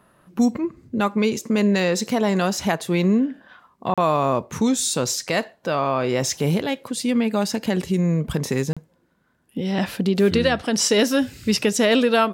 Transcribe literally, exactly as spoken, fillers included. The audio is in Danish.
Buppen nok mest, men øh, så kalder jeg hende også hertuginden, og pus og skat, og jeg skal heller ikke kunne sige, om jeg ikke også har kaldt hende prinsesse. Ja, fordi det er jo hmm. det der prinsesse, vi skal tale lidt om.